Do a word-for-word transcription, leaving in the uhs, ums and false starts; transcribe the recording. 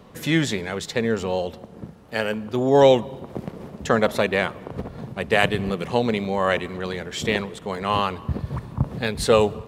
Fusing, I was ten years old, and the world turned upside down. My dad didn't live at home anymore. I didn't really understand what was going on. And so